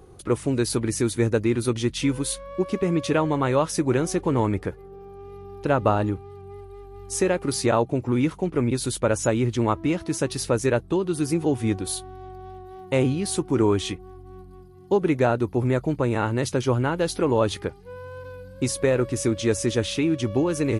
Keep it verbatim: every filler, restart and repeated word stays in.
profundas sobre seus verdadeiros objetivos, o que permitirá uma maior segurança econômica. Trabalho. Será crucial concluir compromissos para sair de um aperto e satisfazer a todos os envolvidos. É isso por hoje. Obrigado por me acompanhar nesta jornada astrológica. Espero que seu dia seja cheio de boas energias.